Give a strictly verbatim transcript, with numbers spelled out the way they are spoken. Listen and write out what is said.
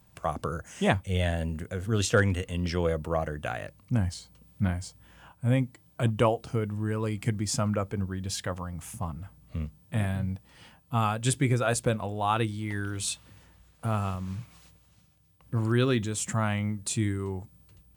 proper. Yeah. And really starting to enjoy a broader diet. Nice, nice. I think adulthood really could be summed up in rediscovering fun. Hmm. And uh, just because I spent a lot of years um, really just trying to